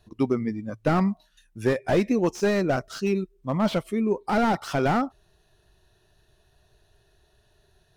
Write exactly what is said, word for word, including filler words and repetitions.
התמקדו במדינתם, והייתי רוצה להתחיל ממש אפילו על ההתחלה,